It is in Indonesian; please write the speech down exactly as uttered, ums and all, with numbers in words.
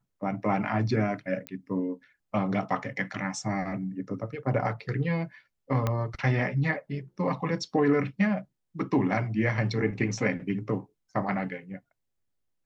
pelan-pelan aja kayak gitu, nggak pakai kekerasan gitu. Tapi pada akhirnya uh, kayaknya itu aku lihat spoilernya betulan dia hancurin King's Landing tuh sama naganya.